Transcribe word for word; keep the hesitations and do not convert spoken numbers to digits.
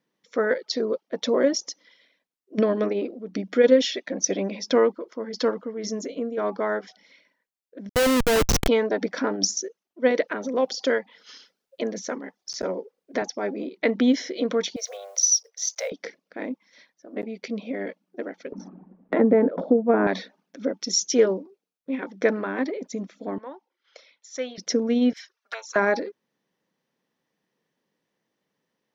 for to a tourist normally would be British, considering historical for historical reasons in the Algarve. Then the skin that becomes red as a lobster in the summer. So that's why we, and beef in Portuguese means steak, okay? So maybe you can hear the reference. And then roubar, the verb to steal, we have gamar, it's informal. Sair, to leave. Besar,